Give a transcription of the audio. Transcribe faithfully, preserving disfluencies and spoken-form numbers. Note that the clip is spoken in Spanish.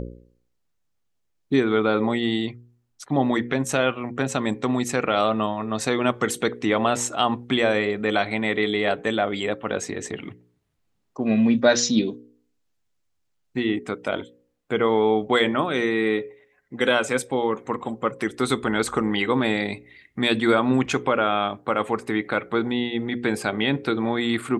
Sí, es verdad, es muy, es como muy pensar, un pensamiento muy cerrado, no, no sé, una perspectiva más amplia de, de la generalidad de la vida, por así decirlo. como muy vacío. Sí, total. Pero bueno, eh, gracias por, por compartir tus opiniones conmigo. Me, me ayuda mucho para, para fortificar pues mi, mi pensamiento. Es muy